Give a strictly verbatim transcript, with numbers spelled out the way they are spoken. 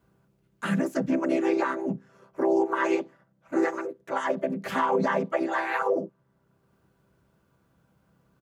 อ่านหนังสือพิมพ์วันนี้หรือยังรู้ไหมเรื่องมันกลายเป็นข่าวใหญ่ไปแล้ว